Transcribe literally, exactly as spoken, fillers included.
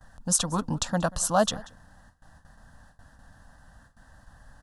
Mister Wooten turned up his ledger.